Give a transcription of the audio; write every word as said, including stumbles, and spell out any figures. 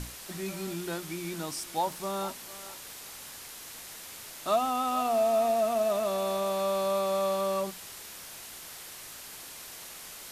به الذين اصطفى آه